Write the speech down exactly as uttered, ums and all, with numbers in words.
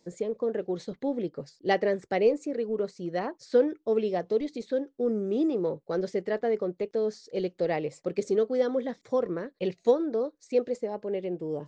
con recursos públicos. La transparencia y rigurosidad son obligatorios y son un mínimo cuando se trata de contextos electorales, porque si no cuidamos la forma, el fondo siempre se va a poner en duda.